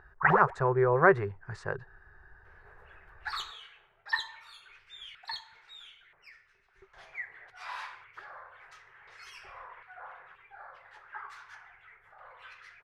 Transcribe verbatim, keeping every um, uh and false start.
I have told you already, I said.